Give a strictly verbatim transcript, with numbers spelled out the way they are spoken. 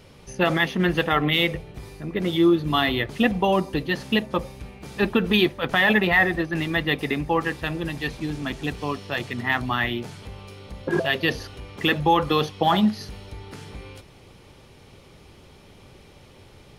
uh, measurements that are made. I'm going to use my uh, clipboard to just clip up. It could be, if, if I already had it as an image, I could import it. So I'm going to just use my clipboard so I can have my, I just clipboard those points.